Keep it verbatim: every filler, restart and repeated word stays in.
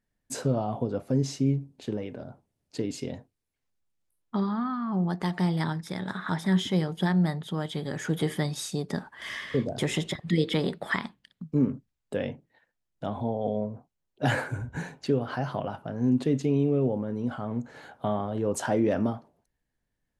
测啊或者分析之类的这些。哦，我大概了解了，好像是有专门做这个数据分析的，是的，就是针对这一块。嗯，对，然后就还好啦，反正最近因为我们银行啊、呃有裁员嘛，